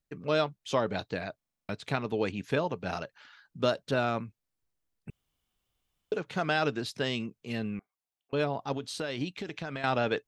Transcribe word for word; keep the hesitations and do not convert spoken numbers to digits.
well, sorry about that. That's kind of the way he felt about it. But um, could have come out of this thing in, well, I would say he could have come out of it